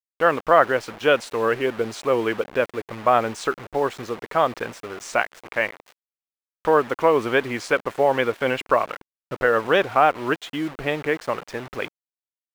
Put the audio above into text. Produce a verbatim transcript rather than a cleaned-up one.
During the progress of Judd's story, he had been slowly but deftly combining certain portions of the contents of his sacks and cans. Toward the close of it, he set before me the finished product, a pair of red-hot, rich-hued pancakes on a tin plate.